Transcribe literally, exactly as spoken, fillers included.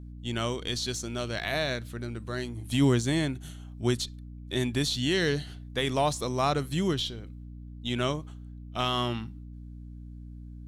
You know, it's just another ad for them to bring viewers in, which in this year, they lost a lot of viewership, you know? Um,